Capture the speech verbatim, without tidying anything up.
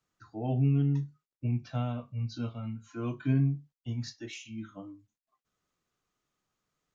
Drohungen unter unseren Völkern Ängste schüren.